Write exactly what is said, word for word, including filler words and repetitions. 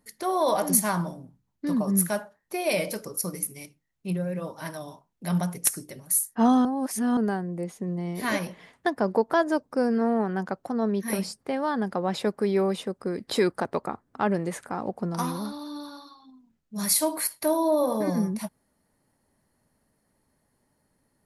と、あとうん。サーモンとかをうんうん。使って、ちょっとそうですね。いろいろ、あの、頑張って作ってます。ああ、そうなんですね。え、はい。なんかご家族のなんか好みとしはい。ては、なんか和食、洋食、中華とかあるんですか？お好みは。ああ、和食と、うん。